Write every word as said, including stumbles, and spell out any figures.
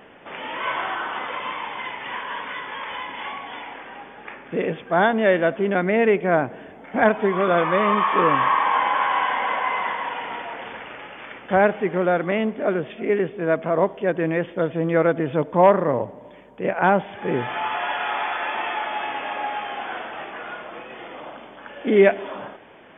e Spagna e Latino America particolarmente particolarmente a los fieles de la parroquia de Nuestra Señora de Socorro, de Aspes, y